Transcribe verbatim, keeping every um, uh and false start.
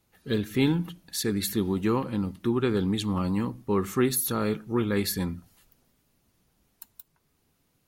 El film se distribuyó en octubre del mismo año por Freestyle Releasing.